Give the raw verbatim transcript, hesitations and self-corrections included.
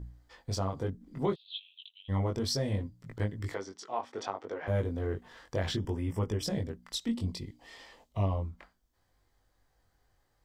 It's not their voice on what they're saying, because it's off the top of their head, and they're they actually believe what they're saying. They're speaking to you. Um,